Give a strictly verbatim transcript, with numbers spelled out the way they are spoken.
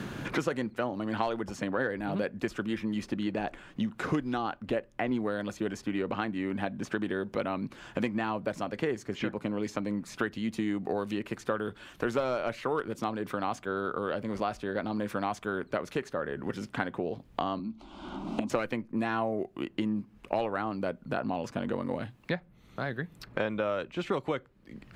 Just like in film, I mean, Hollywood's the same way right now, mm-hmm. that distribution used to be that you could not get anywhere unless you had a studio behind you and had a distributor. But um, I think now that's not the case because sure. people can release something straight to YouTube or via Kickstarter. There's a, a short that's nominated for an Oscar, or I think it was last year, got nominated for an Oscar that was Kickstarted, which is kind of cool. Um, and so I think now in all around that, that model is kind of going away. Yeah, I agree. And uh, just real quick,